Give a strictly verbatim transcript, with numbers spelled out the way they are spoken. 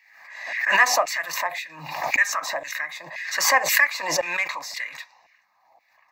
And that's not satisfaction. That's not satisfaction. So satisfaction is a mental state.